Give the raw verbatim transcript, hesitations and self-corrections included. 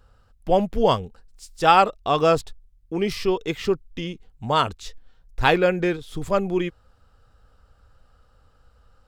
পম্পুয়াং, চার আগস্ট উনিশশো একষট্টি মার্চ, থাইল্যান্ডের সুফানবুরি